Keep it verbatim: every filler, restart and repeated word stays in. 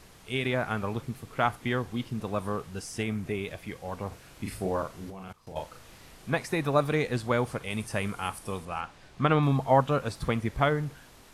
area and are looking for craft beer, we can deliver the same day if you order before one o'clock. Next day delivery is well for any time after that. Minimum order is twenty pounds.